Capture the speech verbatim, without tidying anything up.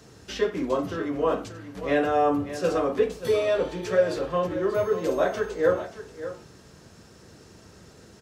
Shippy one thirty-one, and um, it says, I'm a big fan of Do Try This at Home. Do you remember the electric air?